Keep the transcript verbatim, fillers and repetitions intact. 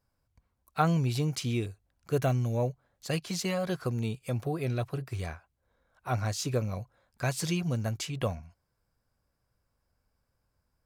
आं मिजिं थियो गोदान न'आव जायखिजाया रोखोमनि एम्फौ-एनलाफोर गैया; आंहा सिगाङाव गाज्रि मोन्दांथि दं।